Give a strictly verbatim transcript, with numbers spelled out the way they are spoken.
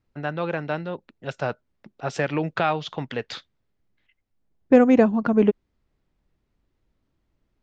agrandando, agrandando hasta hacerlo un caos completo. Pero mira, Juan Camilo,